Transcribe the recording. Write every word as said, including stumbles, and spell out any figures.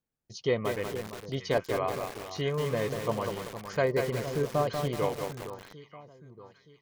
いちゲームまでにリチャーズはチーム名とともに国際的なスーパーヒーロー